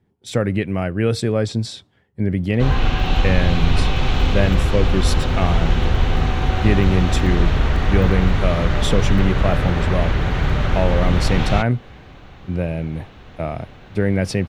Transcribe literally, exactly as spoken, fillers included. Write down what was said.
started getting my real estate license in the beginning, and then focused on getting into building a social media platform as well, all around the same time. Then uh, during that same